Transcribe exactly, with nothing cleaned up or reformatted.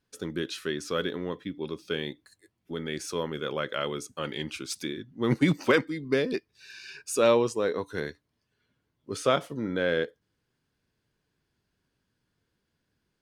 bitch face, so I didn't want people to think when they saw me that like I was uninterested when we when we met. So I was like, okay. Aside from that,